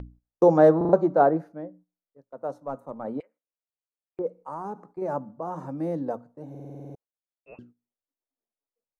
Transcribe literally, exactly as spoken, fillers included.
تو محبوبہ کی تعریف میں ایک قطع سماعت فرمائیے کہ آپ کے ابا ہمیں لگتے ہیں